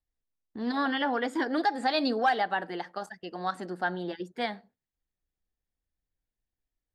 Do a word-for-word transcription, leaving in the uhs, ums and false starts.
No, no los volvés a... Nunca te salen igual aparte las cosas que como hace tu familia, ¿viste?